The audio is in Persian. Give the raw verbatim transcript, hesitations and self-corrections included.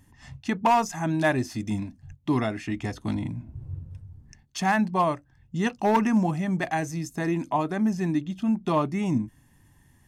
که باز هم نرسیدین دوره رو شرکت کنین. چند بار یه قول مهم به عزیزترین آدم زندگیتون دادین